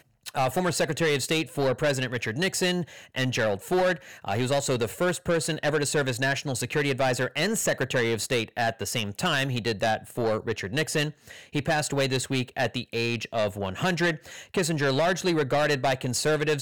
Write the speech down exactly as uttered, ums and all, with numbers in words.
Uh, former Secretary of State for President Richard Nixon and Gerald Ford. Uh, he was also the first person ever to serve as National Security Advisor and Secretary of State at the same time. He did that for Richard Nixon. He passed away this week at the age of one hundred. Kissinger, largely regarded by conservatives